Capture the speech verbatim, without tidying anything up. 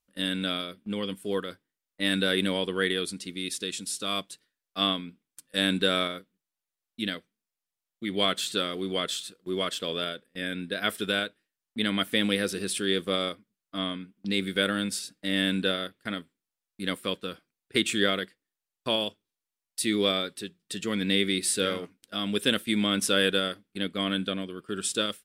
in uh, northern Florida, and uh, you know, all the radios and T V stations stopped, um, and uh, you know, we watched, uh, we watched, we watched all that, and after that, you know, my family has a history of uh, um, Navy veterans, and uh, kind of, you know, felt the patriotic call to uh, to to join the Navy. So yeah. um, within a few months, I had uh, you know, gone and done all the recruiter stuff.